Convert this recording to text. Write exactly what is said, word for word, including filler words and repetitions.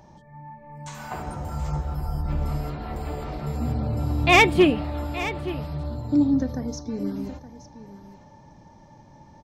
É de, é de. Ele ainda tá respirando.